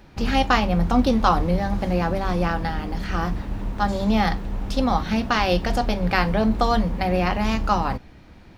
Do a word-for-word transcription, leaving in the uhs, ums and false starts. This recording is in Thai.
ที่ให้ไปเนี่ยมันต้องกินต่อเนื่องเป็นระยะเวลายาวนานนะคะตอนนี้เนี่ยที่หมอให้ไปก็จะเป็นการเริ่มต้นในระยะแรกก่อน